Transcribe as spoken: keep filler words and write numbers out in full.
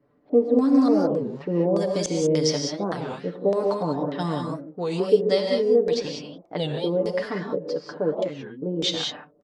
His one love through all the vicissitudes of life was well-called home, where he could live in liberty and enjoy the comforts of culture and leisure.